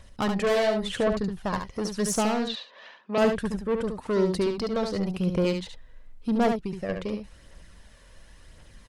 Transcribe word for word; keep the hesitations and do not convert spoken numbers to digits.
Andrea was short and fat. His visage, marked with brutal cruelty, did not indicate age. He might be thirty.